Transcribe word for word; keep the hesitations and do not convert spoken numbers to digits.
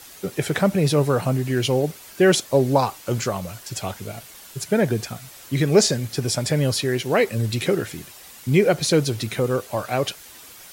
if a company is over one hundred years old, there's a lot of drama to talk about. It's been a good time. You can listen to the Centennial series right in the Decoder feed. New episodes of Decoder are out